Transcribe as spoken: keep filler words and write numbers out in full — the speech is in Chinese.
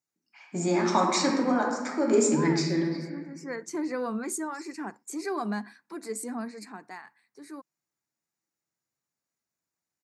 盐好吃多了，特别喜欢吃。是是是，确实，我们西红柿炒，其实我们不止西红柿炒蛋，就是